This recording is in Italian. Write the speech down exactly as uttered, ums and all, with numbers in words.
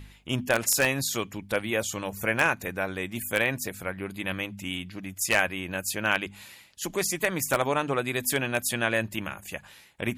In tal senso, tuttavia, sono frenate dalle differenze fra gli ordinamenti giudiziari nazionali. Su questi temi sta lavorando la Direzione Nazionale Antimafia.